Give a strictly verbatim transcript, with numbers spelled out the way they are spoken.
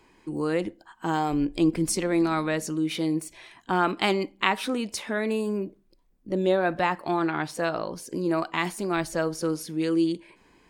would um, in considering our resolutions um, and actually turning the mirror back on ourselves, you know, asking ourselves those really